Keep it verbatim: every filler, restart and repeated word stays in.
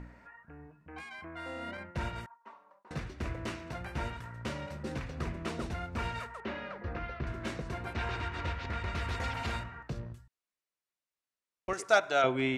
First start, uh, we